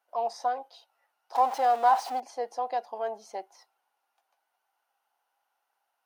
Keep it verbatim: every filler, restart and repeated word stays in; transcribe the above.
en cinq, trente et un mars mille sept cent quatre-vingt-dix-sept.